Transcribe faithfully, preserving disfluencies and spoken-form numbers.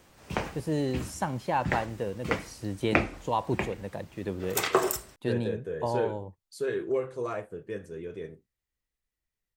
就是上下班的那个时间抓不准的感觉，对不对？就是你对对对，哦、所以所以 work life 变得有点